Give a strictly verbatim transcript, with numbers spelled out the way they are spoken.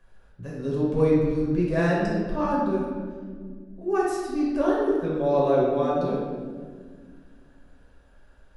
Then Little Boy Blue began to ponder, "What's to be done with them all, I wonder?"